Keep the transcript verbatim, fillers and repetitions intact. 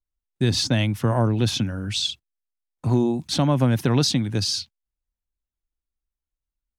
this thing for our listeners who, some of them, if they're listening to this